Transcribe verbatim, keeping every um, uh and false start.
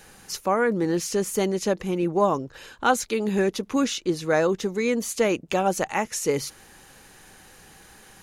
Foreign Minister Senator Penny Wong, asking her to push Israel to reinstate Gaza access